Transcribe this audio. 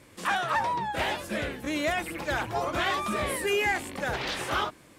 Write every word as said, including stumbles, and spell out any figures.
Fiesta! Siesta!